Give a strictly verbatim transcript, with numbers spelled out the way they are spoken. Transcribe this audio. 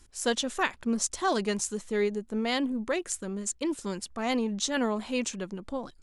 Such a fact must tell against the theory that the man who breaks them is influenced by any general hatred of Napoleon.